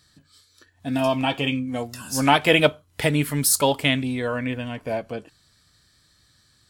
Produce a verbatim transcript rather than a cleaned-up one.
And no, I'm not getting, no, we're not getting a penny from Skull Candy or anything like that, but